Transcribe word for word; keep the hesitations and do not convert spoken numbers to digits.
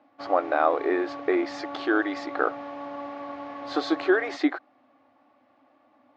This one now is a security seeker. So security seeker